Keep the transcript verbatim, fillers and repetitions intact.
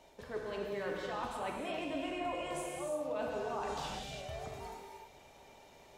crippling fear of shocks like me, the video is so worth a watch.